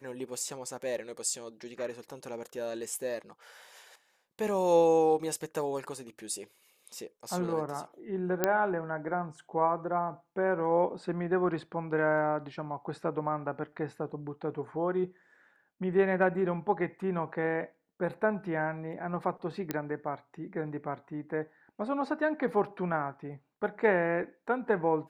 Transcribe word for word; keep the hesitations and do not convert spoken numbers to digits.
non li possiamo sapere, noi possiamo giudicare soltanto la partita dall'esterno. Però mi aspettavo qualcosa di più, sì. Sì, assolutamente Allora, sì. il Real è una gran squadra, però se mi devo rispondere a, diciamo, a questa domanda perché è stato buttato fuori, mi viene da dire un pochettino che per tanti anni hanno fatto sì grandi parti- grandi partite, ma sono stati anche fortunati, perché tante volte